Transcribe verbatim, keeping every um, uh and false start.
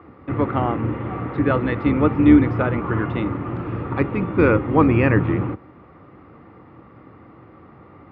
InfoComm twenty eighteen, what's new and exciting for your team? I think the one, the energy.